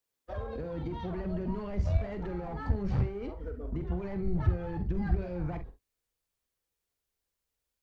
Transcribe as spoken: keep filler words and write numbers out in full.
Euh, des problèmes de non-respect de leur congé, des problèmes de double vacances.